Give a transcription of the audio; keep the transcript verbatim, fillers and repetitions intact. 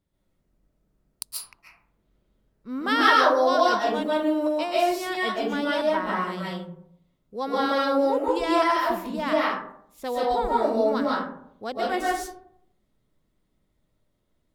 Mmaa a wɔwɔ adwuma no mu esua adwuma yɛ baanan. Wɔmaa wɔn biara afidie a sɛ wɔpɔn wɔn ho a wɔde bɛhyɛ